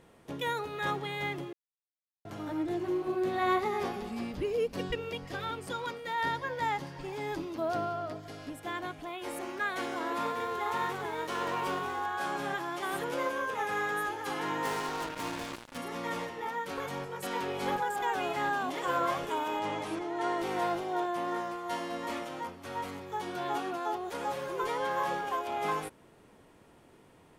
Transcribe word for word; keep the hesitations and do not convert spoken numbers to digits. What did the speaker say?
Down my window, under the moonlight, he keeping me calm, so I never let him go. He's got a place in my heart. So never lie. I got in love with my stereo, with my stereo.